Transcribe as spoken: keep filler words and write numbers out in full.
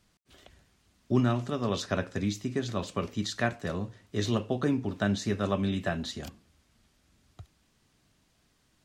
Una altra de les característiques dels partits càrtel és la poca importància de la militància.